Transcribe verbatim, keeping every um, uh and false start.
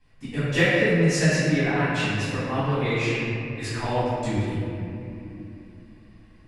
The objective necessity of actions for obligation is called duty.